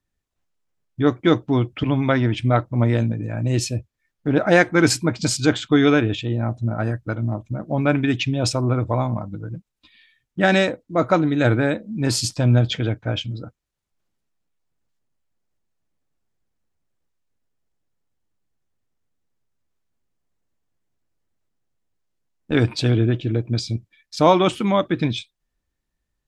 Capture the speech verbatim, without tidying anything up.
Yok yok, bu tulumba gibi şimdi aklıma gelmedi ya. Neyse. Böyle ayakları ısıtmak için sıcak su koyuyorlar ya şeyin altına, ayakların altına. Onların bir de kimyasalları falan vardı böyle. Yani bakalım ileride ne sistemler çıkacak karşımıza. Evet, çevrede kirletmesin. Sağ ol dostum muhabbetin için.